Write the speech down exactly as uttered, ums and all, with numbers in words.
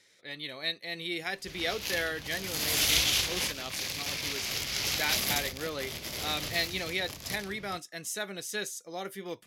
And, you know, and, and he had to be out there genuinely. The game was close enough, so it's not like he was stat padding, really. Um, and, you know, he had ten rebounds and seven assists. A lot of people have